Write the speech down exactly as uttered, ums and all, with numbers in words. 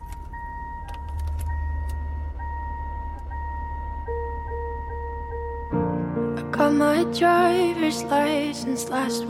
Got my driver's license last